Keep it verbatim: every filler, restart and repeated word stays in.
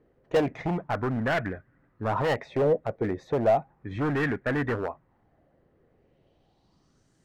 Quel crime abominable! La réaction appelait cela violer le palais des rois.